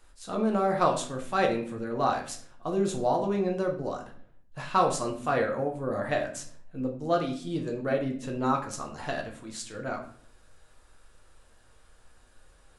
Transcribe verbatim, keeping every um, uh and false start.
Some in our house were fighting for their lives, others wallowing in their blood. The house on fire over our heads, and the bloody heathen ready to knock us on the head if we stirred out.